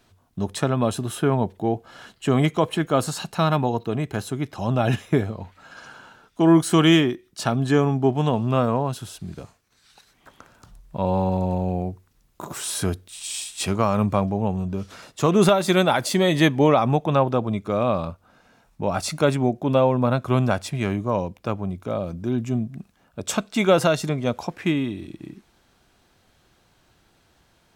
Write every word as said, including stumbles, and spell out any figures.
녹차를 마셔도 소용없고 종이 껍질 까서 사탕 하나 먹었더니 뱃속이 더 난리예요. 꼬르륵 소리 잠재우는 법은 없나요? 하셨습니다. 어, 글쎄, 제가 아는 방법은 없는데 저도 사실은 아침에 이제 뭘 안 먹고 나오다 보니까 뭐 아침까지 먹고 나올 만한 그런 아침 여유가 없다 보니까 늘 좀 첫 끼가 사실은 그냥 커피